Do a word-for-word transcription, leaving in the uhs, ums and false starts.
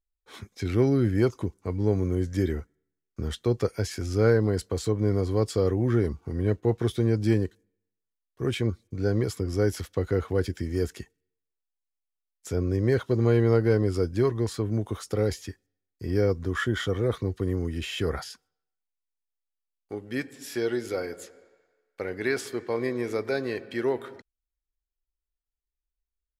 Тяжелую ветку, обломанную из дерева. На что-то осязаемое, способное назваться оружием, у меня попросту нет денег. Впрочем, для местных зайцев пока хватит и ветки. Ценный мех под моими ногами задергался в муках страсти, и я от души шарахнул по нему еще раз. Убит серый заяц. Прогресс выполнения задания «Пирог».